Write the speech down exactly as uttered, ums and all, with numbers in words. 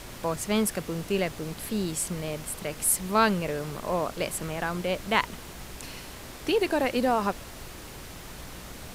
på svenska punkt yle punkt fi snedstreck svangrum och läsa mer om det där. Tidigare idag har